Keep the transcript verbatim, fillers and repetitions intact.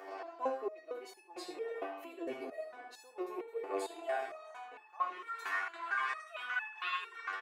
Poco è dovresti consigliare, fido di te, solo tu puoi consegnare.